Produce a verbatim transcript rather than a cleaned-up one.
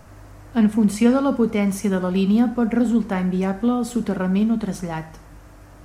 En funció de la potència de la línia pot resultar inviable el soterrament o trasllat.